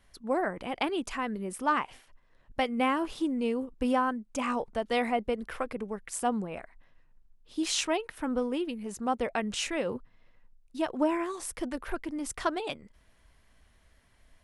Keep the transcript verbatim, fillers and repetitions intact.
word at any time in his life, but now he knew beyond doubt that there had been crooked work somewhere. He shrank from believing his mother untrue, yet where else could the crookedness come in?